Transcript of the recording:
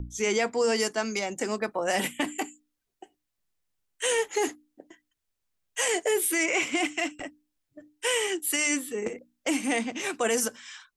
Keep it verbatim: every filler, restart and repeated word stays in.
Si ella pudo, yo también tengo que poder. Sí, sí, sí. Por eso,